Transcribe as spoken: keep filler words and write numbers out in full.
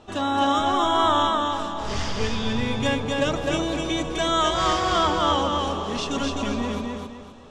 واللي قدر في الكتاب يشركني